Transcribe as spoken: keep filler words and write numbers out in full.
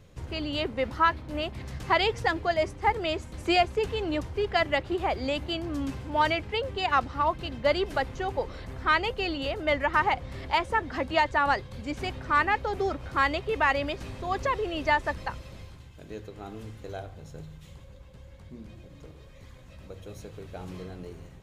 के लिए विभाग ने हर एक संकुल स्तर में सीएससी की नियुक्ति कर रखी है, लेकिन मॉनिटरिंग के अभाव के गरीब बच्चों को खाने के लिए मिल रहा है ऐसा घटिया चावल जिसे खाना तो दूर खाने के बारे में सोचा भी नहीं जा सकता। ये तो कानून के खिलाफ है सर, तो बच्चों से कोई काम लेना नहीं है।